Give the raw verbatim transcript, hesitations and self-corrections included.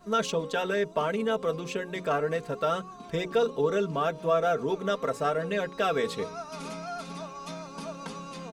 શૌચાલય પાણીના પ્રદૂષણને કારણે થતા ફેકલ ઓરલ માર્ગ દ્વારા રોગના પ્રસારણને અટકાવે છે.